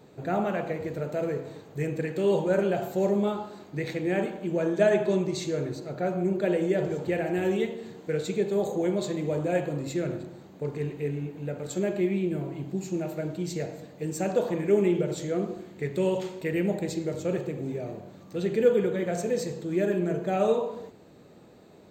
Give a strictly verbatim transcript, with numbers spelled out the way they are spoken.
Cámara, que hay que tratar de, de entre todos ver la forma de generar igualdad de condiciones. Acá nunca la idea es bloquear a nadie, pero sí que todos juguemos en igualdad de condiciones, porque el, el, la persona que vino y puso una franquicia en Salto generó una inversión que todos queremos que ese inversor esté cuidado. Entonces creo que lo que hay que hacer es estudiar el mercado